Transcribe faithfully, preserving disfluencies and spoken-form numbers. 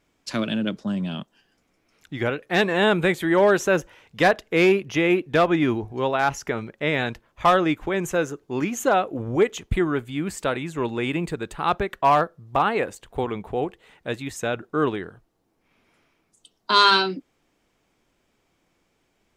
That's how it ended up playing out. You got it. N M, thanks for yours, says, get A J W. We'll ask him. And Harley Quinn says, Lisa, which peer review studies relating to the topic are biased, quote unquote, as you said earlier? Um,